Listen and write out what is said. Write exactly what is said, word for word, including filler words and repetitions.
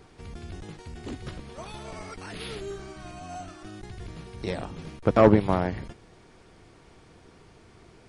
Yeah, but that'll be my